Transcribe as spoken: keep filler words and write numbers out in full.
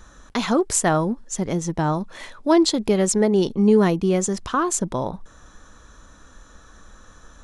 "I hope so," said Isabel. "One should get as many new ideas as possible."